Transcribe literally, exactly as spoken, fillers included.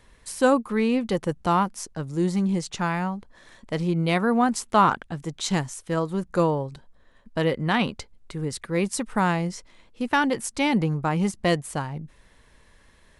so grieved at the thoughts of losing his child that he never once thought of the chest filled with gold. But at night, to his great surprise, he found it standing by his bedside.